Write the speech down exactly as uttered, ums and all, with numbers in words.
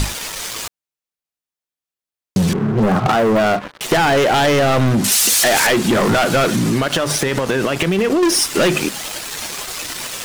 Yeah, I, uh, yeah, I, I, um, I, I, you know, not, not much else to say about it. Like, I mean, it was, like,